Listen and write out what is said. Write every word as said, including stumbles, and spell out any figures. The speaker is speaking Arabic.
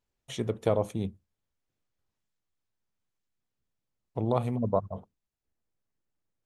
إذا بتعرفيه. والله ما بعرف.